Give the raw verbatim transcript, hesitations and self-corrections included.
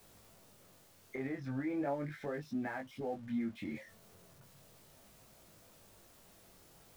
It is renowned for its natural beauty.